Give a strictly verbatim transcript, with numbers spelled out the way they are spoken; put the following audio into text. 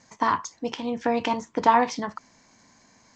that we can infer against the direction of